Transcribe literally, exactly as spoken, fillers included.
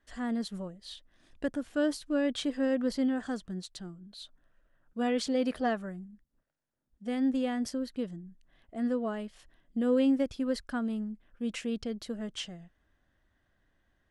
Hannah's voice, but the first word she heard was in her husband's tones. "Where is Lady Clavering?" Then the answer was given, and the wife, knowing that he was coming, retreated to her chair.